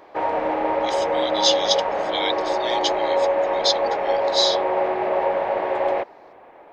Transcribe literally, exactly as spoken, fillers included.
Withdraw is used to provide the flange way for crossing tracks.